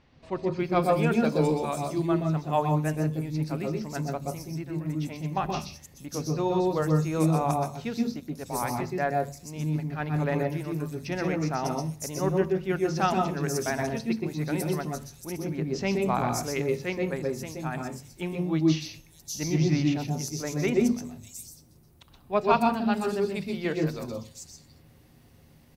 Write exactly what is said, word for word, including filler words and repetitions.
forty-three thousand years ago, uh, humans somehow invented musical instruments, but things didn't really change much, because those were still uh, acoustic devices that need mechanical energy in order to generate sound, and in order to hear the sound generated by an acoustic musical instrument, we need to be at the same place, at the same place, at the same time, in which the musician is playing the instrument. What happened one hundred fifty years ago?